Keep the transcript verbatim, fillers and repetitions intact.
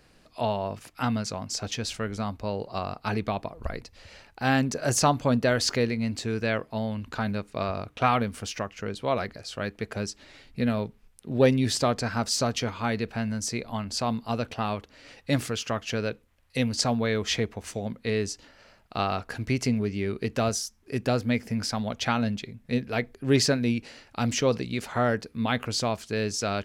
of Amazon, such as, for example, uh, Alibaba, right? And at some point, they're scaling into their own kind of uh, cloud infrastructure as well, I guess, right? Because, you know, when you start to have such a high dependency on some other cloud infrastructure that in some way or shape or form is uh, competing with you, it does it does make things somewhat challenging. It, like recently, I'm sure that you've heard Microsoft is uh,